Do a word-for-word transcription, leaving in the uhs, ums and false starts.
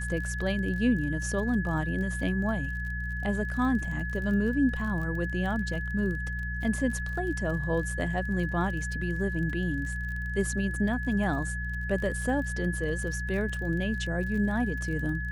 to explain the union of soul and body in the same way, as a contact of a moving power with the object moved, and since Plato holds the heavenly bodies to be living beings, this means nothing else but that substances of spiritual nature are united to them,